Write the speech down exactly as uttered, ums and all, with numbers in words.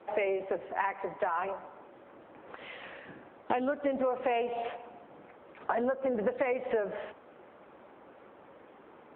phase of active dying. I looked into a face, I looked into the face of